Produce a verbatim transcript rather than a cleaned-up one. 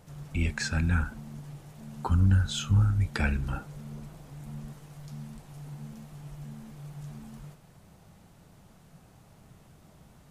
y exhala con una suave calma.